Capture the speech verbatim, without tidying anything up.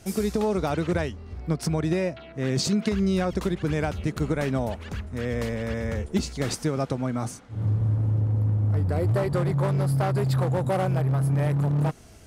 コンクリートウォールがあるぐらいのつもりで、えー、真剣にアウトクリップ狙っていくぐらいの、えー、意識が必要だと思います。はい、だいたいドリコンのスタート位置ここからになりますね。ここ